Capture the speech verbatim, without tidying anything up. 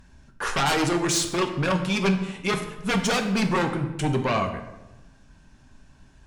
Cries over spilt milk, even if the jug be broken to the bargain.